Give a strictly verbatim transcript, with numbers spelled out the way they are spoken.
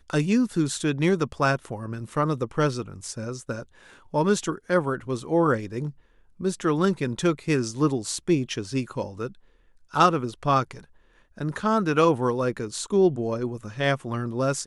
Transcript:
A youth who stood near the platform in front of the president says that while Mister Everett was orating, Mister Lincoln took his little speech, as he called it, out of his pocket and conned it over like a schoolboy with a half-learned lesson.